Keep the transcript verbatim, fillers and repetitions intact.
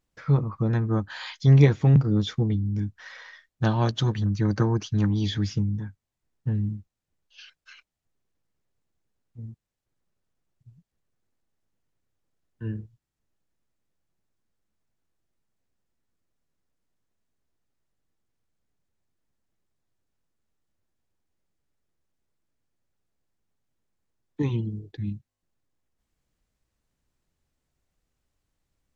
特和那个音乐风格出名的，然后作品就都挺有艺术性的。嗯嗯嗯对对。